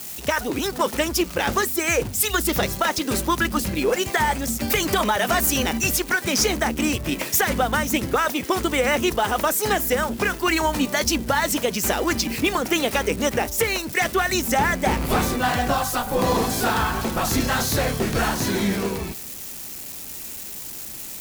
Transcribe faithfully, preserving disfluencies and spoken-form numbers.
Recado importante pra você! Se você faz parte dos públicos prioritários, vem tomar a vacina e se proteger da gripe. Saiba mais em gov ponto br barra vacinação. Procure uma unidade básica de saúde e mantenha a caderneta sempre atualizada. Vacinar é nossa força. Vacina sempre Brasil.